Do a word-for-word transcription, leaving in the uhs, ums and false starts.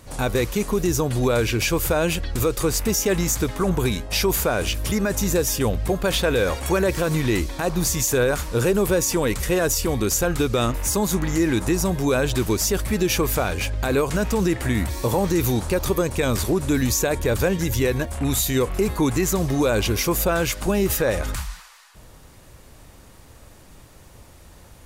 Avec Éco-Désembouage Chauffage, votre spécialiste plomberie, chauffage, climatisation, pompe à chaleur, poêle à granulés, adoucisseur, rénovation et création de salles de bain, sans oublier le désembouage de vos circuits de chauffage. Alors n'attendez plus. Rendez-vous quatre-vingt-quinze route de Lussac à Val-d'Yvienne ou sur éco désembouage chauffage point F R.